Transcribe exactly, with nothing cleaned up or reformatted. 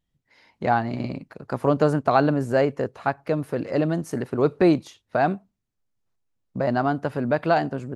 يعني ك- كفرونت لازم تتعلم ازاي تتحكم في الاليمنتس اللي في الويب بيج، فاهم؟ بينما انت في الباك لا، انت مش